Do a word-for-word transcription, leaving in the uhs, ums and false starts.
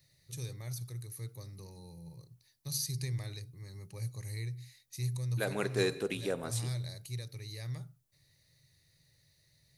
ocho de marzo creo que fue cuando, no sé si estoy mal, eh, me, me puedes corregir, si es cuando La fue muerte de cuando, la, Toriyama, ajá, sí. la Akira Toriyama,